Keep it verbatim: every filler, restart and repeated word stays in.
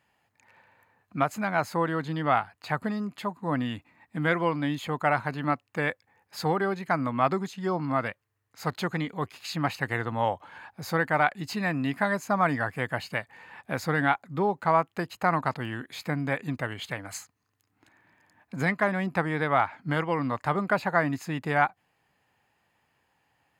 松永総領事には着任直後にメルボルンの印象から始まって総領事館の窓口業務まで率直にお聞きしましたけれども、それからいちねんにかげつ余りが経過して、それがどう変わってきたのかという視点でインタビューしています。前回のインタビューではメルボルンの多文化社会についてや